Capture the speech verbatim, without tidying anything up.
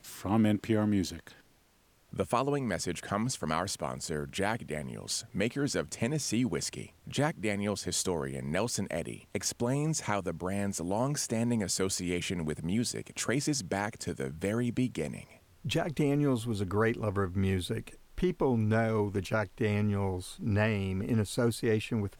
from N P R Music. The following message comes from our sponsor, Jack Daniels, makers of Tennessee whiskey. Jack Daniels historian Nelson Eddy explains how the brand's long-standing association with music traces back to the very beginning. Jack Daniels was a great lover of music. People know the Jack Daniels name in association with